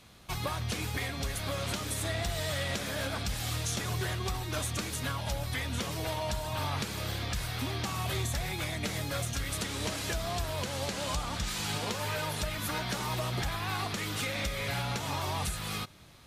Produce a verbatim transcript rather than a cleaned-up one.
By keeping whispers unsaid, children roam the streets now, orphans of war. Bodies hanging in the streets to adore. Oil flames will cover pounding chaos.